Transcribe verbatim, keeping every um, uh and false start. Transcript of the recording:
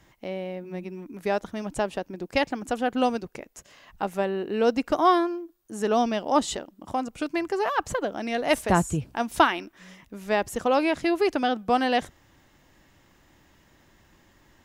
נגיד, מביאה אותך ממצב שאת מדוכאת למצב שאת לא מדוכאת. אבל לא דיכאון, זה לא אומר אושר, נכון? זה פשוט מין כזה, אה, בסדר, אני על אפס. סטטי. I'm fine. והפסיכולוגיה החיובית אומרת, בוא נלך